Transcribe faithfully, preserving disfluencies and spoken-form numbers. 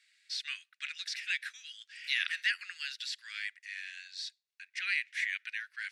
smoke, but it looks kind of cool. Yeah. And that one was described as a giant ship, an aircraft